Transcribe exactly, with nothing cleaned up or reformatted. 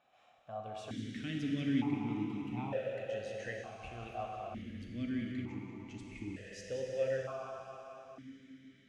Now there's certain kinds of water you can really geek out. You could just drink purely alkaline. It's water you could drink just purely distilled water.